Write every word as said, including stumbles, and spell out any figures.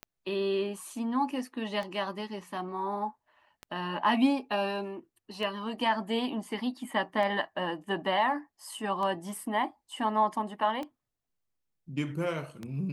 Et sinon, qu'est-ce que j'ai regardé récemment? Heu, ah oui, hem, j'ai regardé une série qui s'appelle, heu, The Bear sur, heu, Disney. Tu en as entendu parler? Des peurs,